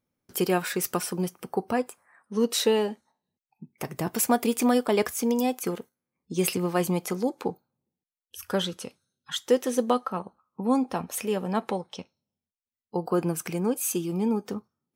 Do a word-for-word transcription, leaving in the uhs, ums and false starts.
потерявшие способность покупать, лучше... Тогда посмотрите мою коллекцию миниатюр. Если вы возьмете лупу... Скажите, а что это за бокал? Вон там, слева, на полке. Угодно взглянуть сию минуту.